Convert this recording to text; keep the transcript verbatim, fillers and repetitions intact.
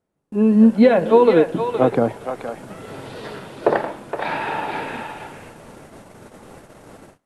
Mm, yeah, all of it. Okay. Okay.